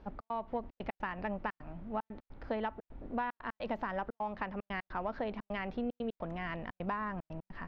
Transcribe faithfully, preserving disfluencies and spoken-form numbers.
แล้วก็พวกเอกสารต่างๆว่าเคยรับว่าเอกสารรับรองการทำงานค่ะว่าเคยทำงานที่นี่มีผลงานอะไรบ้างอย่างเงี้ยค่ะ